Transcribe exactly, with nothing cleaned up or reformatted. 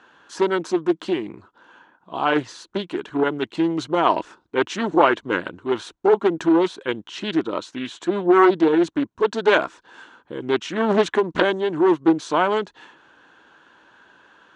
sentence of the king. I speak it, who am the king's mouth, that you, white man, who have spoken to us and cheated us these two weary days, be put to death, and that you, his companion, who have been silent,